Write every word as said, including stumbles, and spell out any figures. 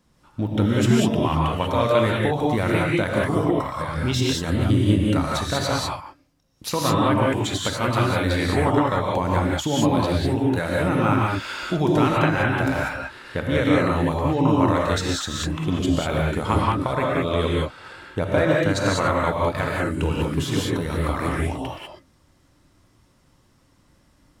Mutta myös muut maat ovat alkaneet pohtia, riittääkö ruokaa ja missä ja mihin hintaan sitä saa. Sodan vaikutuksista kansainväliseen ruokakauppaan ja suomalaisen kuluttajan elämään puhutaan tänään täällä. Ja vieraana ovat Luonnonvarakeskuksen tutkimuspäällikkö Hanna-Kari Kallio ja Päivittäistavarakauppa ry toimitusjohtaja Kari Ruoto.